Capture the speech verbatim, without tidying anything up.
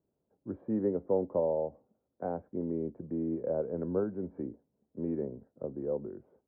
receiving a phone call asking me to be at an emergency meeting of the elders.